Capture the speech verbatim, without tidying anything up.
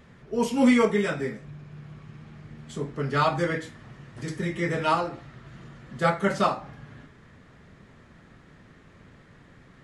ਉਸ ਨੂੰ ਹੀ ਅੱਗੇ ਲਿਆਂਦੇ ਨੇ। ਸੋ ਪੰਜਾਬ ਦੇ ਵਿੱਚ ਜਿਸ ਤਰੀਕੇ ਦੇ ਨਾਲ ਜਾਖੜ ਸਾਹਿਬ